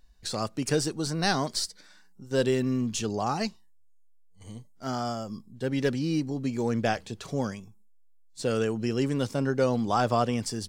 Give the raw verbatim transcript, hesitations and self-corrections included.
Microsoft because it was announced that in July, mm-hmm. um, W W E will be going back to touring. So they will be leaving the Thunderdome, live audiences